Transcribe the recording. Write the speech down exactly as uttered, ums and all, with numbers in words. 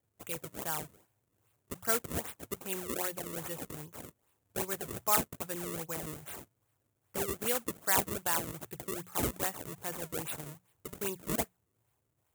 escape itself. The protests became more than resistance. They were the spark of a new awareness. They revealed the fragile balance between progress and preservation, between